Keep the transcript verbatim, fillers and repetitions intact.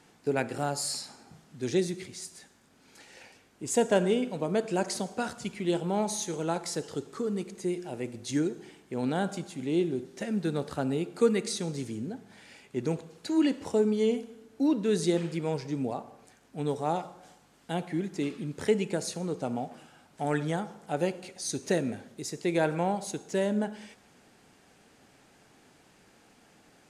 de la grâce de Jésus-Christ. Et cette année, on va mettre l'accent particulièrement sur l'axe être connecté avec Dieu, et on a intitulé le thème de notre année « Connexion divine ». Et donc, tous les premiers ou deuxièmes dimanches du mois, on aura un culte et une prédication notamment en lien avec ce thème. Et c'est également ce thème